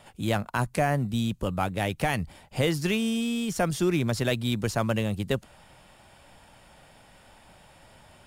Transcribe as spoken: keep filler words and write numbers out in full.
yang akan dipelbagaikan. Hezri Samsuri masih lagi bersama dengan kita.